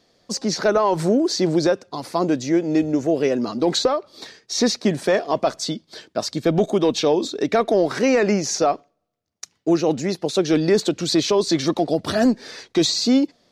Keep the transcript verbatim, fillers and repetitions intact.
qui serait là en vous si vous êtes enfant de Dieu, né de nouveau réellement. Donc ça, c'est ce qu'il fait en partie, parce qu'il fait beaucoup d'autres choses. Et quand on réalise ça, aujourd'hui, c'est pour ça que je liste toutes ces choses, c'est que je veux qu'on comprenne que si